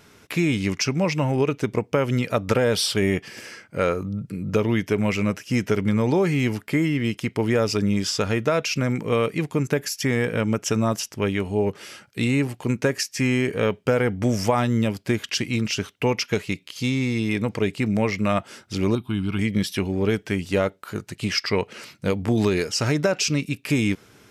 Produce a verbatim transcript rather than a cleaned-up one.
Київ. Чи можна говорити про певні адреси, даруйте, може, на такій термінології в Києві, які пов'язані з Сагайдачним, і в контексті меценатства його, і в контексті перебування в тих чи інших точках, які, ну, про які можна з великою вірогідністю говорити, як такі, що були Сагайдачний і Київ.